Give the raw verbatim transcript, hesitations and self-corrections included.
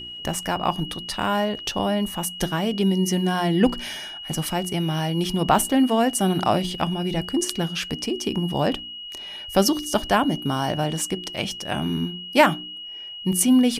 Das gab auch einen total tollen, fast dreidimensionalen Look. Also falls ihr mal nicht nur basteln wollt, sondern euch auch mal wieder künstlerisch betätigen wollt, versucht's doch damit mal, weil das gibt echt, ähm, ja, ein ziemlich